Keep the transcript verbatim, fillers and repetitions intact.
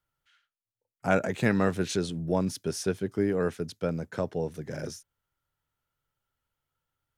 I I can't remember if it's just one specifically or if it's been a couple of the guys.